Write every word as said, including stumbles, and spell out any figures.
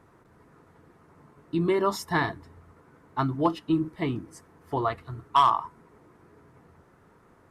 He made us stand and watch him paint for like an hour.